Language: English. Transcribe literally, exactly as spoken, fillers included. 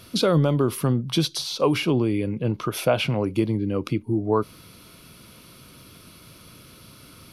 Things I remember from just socially and, and professionally getting to know people who work